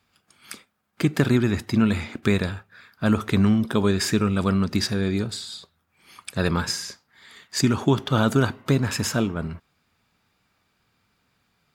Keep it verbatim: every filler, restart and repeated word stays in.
Qué terrible destino les espera a los que nunca obedecieron la buena noticia de Dios. Además, si los justos a duras penas se salvan,